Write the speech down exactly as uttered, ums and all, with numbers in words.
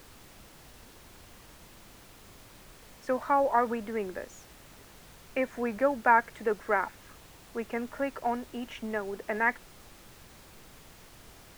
So how are we doing this? If we go back to the graph, we can click on each node and act